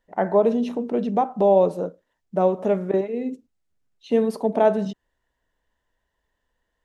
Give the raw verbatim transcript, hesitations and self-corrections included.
Agora a gente comprou de babosa. Da outra vez, tínhamos comprado de